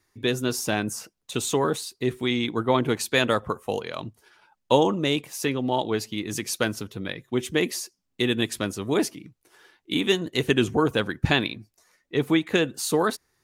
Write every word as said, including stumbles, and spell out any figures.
business sense to source if we were going to expand our portfolio. Own make single malt whiskey is expensive to make, which makes it an expensive whiskey, even if it is worth every penny. If we could source